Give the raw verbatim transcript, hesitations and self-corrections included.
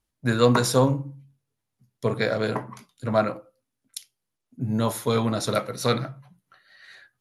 ¿De dónde son? Porque, a ver, hermano, no fue una sola persona.